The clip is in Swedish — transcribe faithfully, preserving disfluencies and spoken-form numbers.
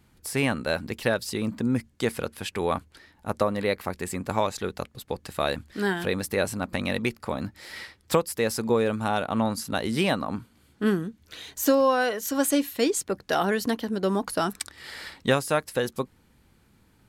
Seende. Det krävs ju inte mycket för att förstå att Daniel Ek faktiskt inte har slutat på Spotify Nej. för att investera sina pengar i Bitcoin. Trots det så går ju de här annonserna igenom. Mm. Så, så vad säger Facebook då? Har du snackat med dem också? Jag har sökt Facebook